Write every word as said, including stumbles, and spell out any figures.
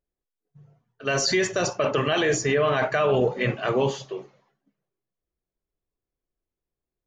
Las fiestas patronales se llevan a cabo en agosto.